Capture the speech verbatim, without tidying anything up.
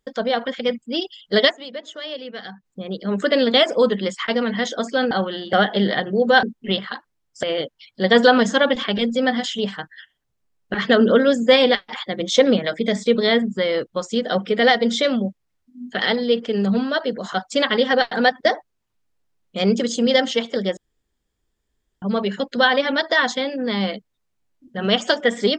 الطبيعه وكل الحاجات دي، الغاز بيبات شويه. ليه بقى؟ يعني هو المفروض ان الغاز اودرلس، حاجه ملهاش اصلا، او ال- سواء الانبوبه ريحه. بس الغاز لما يسرب الحاجات دي ملهاش ريحه. فاحنا بنقول له ازاي؟ لا احنا بنشم، يعني لو في تسريب غاز بسيط او كده لا بنشمه. فقال لك ان هم بيبقوا حاطين عليها بقى ماده، يعني انت بتشميه ده مش ريحه الغاز، هم بيحطوا بقى عليها ماده عشان آه، لما يحصل تسريب